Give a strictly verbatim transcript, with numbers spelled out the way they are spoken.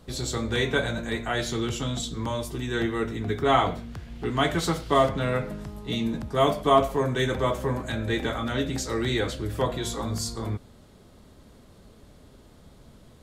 Uses on data and A I solutions mostly delivered in the cloud. We're Microsoft partner in cloud platform, data platform and data analytics areas. We focus on, on